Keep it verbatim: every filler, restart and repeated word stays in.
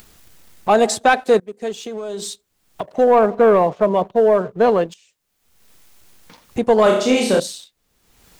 Unexpected because she was a poor girl from a poor village. People like Jesus